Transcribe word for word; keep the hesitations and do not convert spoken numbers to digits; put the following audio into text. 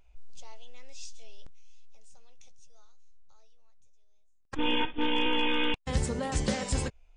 driving down the street and someone cuts you off, all you want to do is...